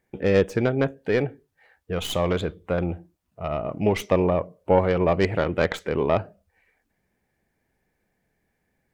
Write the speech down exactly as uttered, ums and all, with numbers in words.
etsinnän nettiin, jossa oli sitten ää, mustalla pohjalla vihreällä tekstillä